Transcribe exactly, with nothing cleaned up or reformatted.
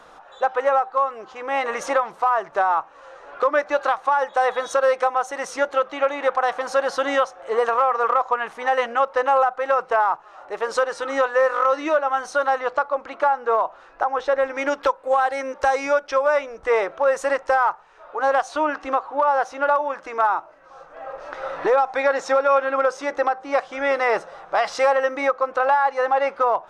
La peleaba con Jiménez, le hicieron falta. Comete otra falta Defensores de Cambaceres y otro tiro libre para Defensores Unidos. El error del rojo en el final es no tener la pelota. Defensores Unidos le rodeó la manzana, le lo está complicando. Estamos ya en el minuto cuarenta y ocho veinte. Puede ser esta una de las últimas jugadas, si no la última. Le va a pegar ese balón el número siete, Matías Jiménez. Va a llegar el envío contra el área de Mareco.